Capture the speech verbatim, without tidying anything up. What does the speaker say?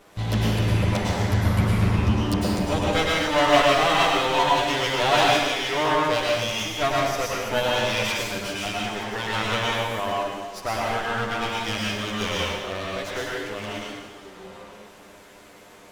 Thanks, Greg.